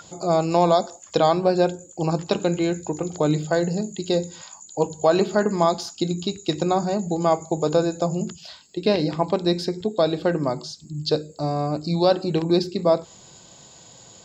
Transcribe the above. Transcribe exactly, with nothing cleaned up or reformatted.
नौ लाख तिरानवे हज़ार उनहत्तर कैंडिडेट टोटल क्वालिफाइड है, ठीक है। और क्वालिफाइड मार्क्स के कितना है वो मैं आपको बता देता हूँ, ठीक है। यहाँ पर देख सकते हो qualified marks you R E W S की बात